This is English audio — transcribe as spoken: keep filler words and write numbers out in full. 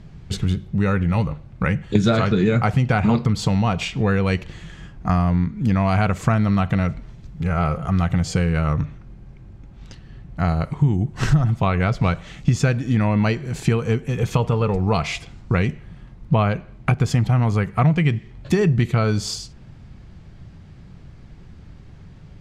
because we already know them, right? Exactly. So I, yeah. I think that helped them so much. Where like, um, you know, I had a friend. I'm not gonna, yeah, I'm not gonna say um, uh, who on the podcast, but he said, you know, it might feel it, it felt a little rushed, right? But at the same time, I was like, I don't think it did, because